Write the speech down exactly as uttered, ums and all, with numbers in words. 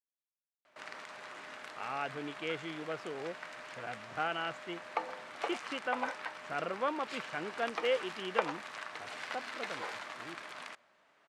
आधुनिकेषु युवसु श्रद्धा नास्ति, शिक्षितं सर्वमपि शङ्कन्ते इतीदं कष्टप्रदम् अस्ति।